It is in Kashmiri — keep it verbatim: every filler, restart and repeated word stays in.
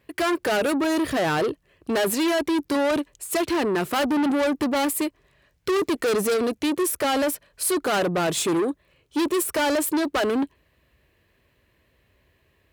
کانٛہہ کارٕبٲرۍ خیال نظریٲتی طور سٮ۪ٹھاہ نفع دِنہٕ وول تہِ باسہِ، توتہِ کٔرۍزیٚو نہٕ تیٖتِس کالس سُہ کارٕبار شروٗع ییٖتِس کالس نہٕ پنُن